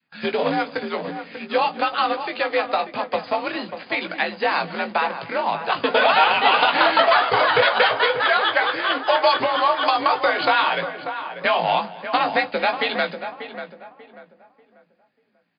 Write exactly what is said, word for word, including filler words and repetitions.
Hur då? Ja, bland annat fick jag veta att pappas favoritfilm är Djävulen bär Prada. Och pappa, mamma säger så här. Ja, han har sett den där filmen.